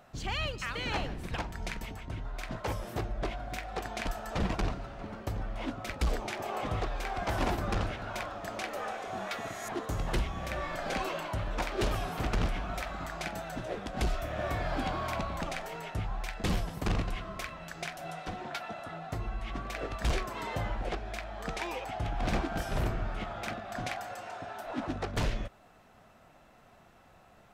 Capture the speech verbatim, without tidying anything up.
Change things!